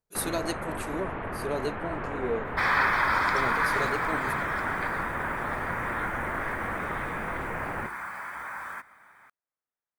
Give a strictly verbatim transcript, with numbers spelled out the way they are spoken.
Cela dépend, tu vois. Cela dépend du. euh, comment dire, cela dépend du.